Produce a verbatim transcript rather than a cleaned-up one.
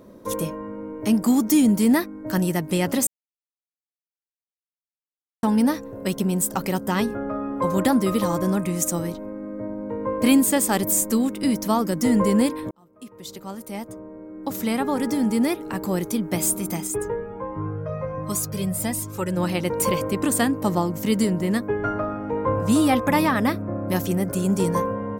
Riktig. En god dundyne kan gi deg bedre sesongene, og ikke minst akkurat deg, og hvordan du vil ha det når du sover. Princess har et stort utvalg av dundyner av ypperste kvalitet, og flere av våre dundyner er kåret til best i test. Hos Princess får du nå hele tretti prosent på valgfri dundyne. Vi hjelper deg gjerne med å finne din dyne.